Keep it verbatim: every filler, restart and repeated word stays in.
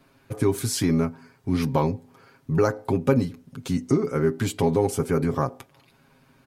et Officine, Wishbone, Black Company, qui eux avaient plus tendance à faire du rap.